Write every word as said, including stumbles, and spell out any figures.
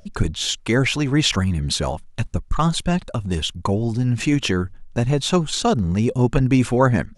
He could scarcely restrain himself at the prospect of this golden future that had so suddenly opened before him.